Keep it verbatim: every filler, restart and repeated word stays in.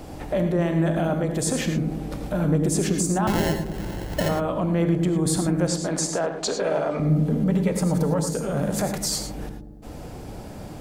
and then uh, make decision, uh, make decisions now, uh, or maybe do some investments that um, mitigate some of the worst uh, effects.